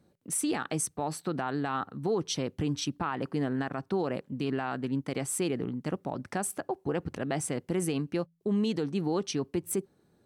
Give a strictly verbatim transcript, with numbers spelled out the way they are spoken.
sia esposto dalla voce principale, quindi dal narratore della, dell'intera serie, dell'intero podcast, oppure potrebbe essere per esempio un middle di voci o pezzettini